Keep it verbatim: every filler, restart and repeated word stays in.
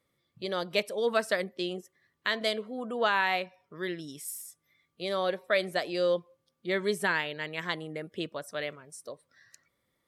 you know, get over certain things. And then who do I release? You know, the friends that you you resign and you're handing them papers for them and stuff.